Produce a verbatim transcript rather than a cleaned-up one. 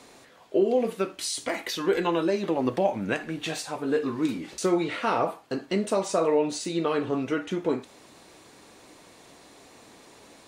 All of the specs are written on a label on the bottom. Let me just have a little read. So we have an Intel Celeron C nine hundred two point